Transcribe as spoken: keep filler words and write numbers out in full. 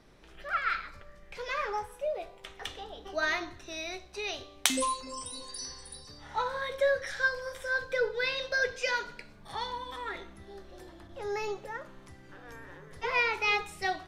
Clap. Come on, let's do it. Okay. One, two, three. Oh, the colors of the rainbow jumped on. The rainbow? Yeah, that's so